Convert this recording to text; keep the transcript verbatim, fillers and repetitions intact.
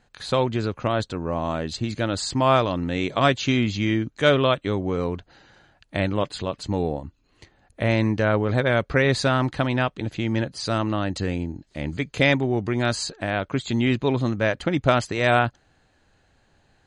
Soldiers of Christ arise. He's going to smile on me. I choose you. Go light your world. And lots, lots more. And uh, we'll have our prayer psalm coming up in a few minutes, Psalm nineteen. And Vic Campbell will bring us our Christian News Bulletin about twenty past the hour.